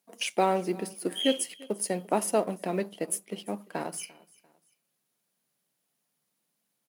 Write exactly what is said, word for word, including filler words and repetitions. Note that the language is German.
Sparen Sie bis zu vierzig Prozent Wasser und damit letztlich auch Gas.